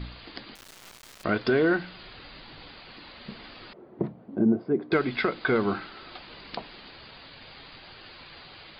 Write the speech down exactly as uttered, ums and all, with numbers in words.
right there, and the six thirty truck cover.